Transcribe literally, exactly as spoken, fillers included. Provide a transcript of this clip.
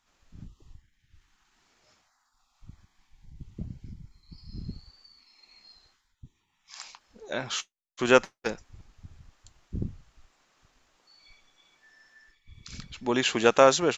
আহ, সুজাতা, বলি সুজাতা আসবে?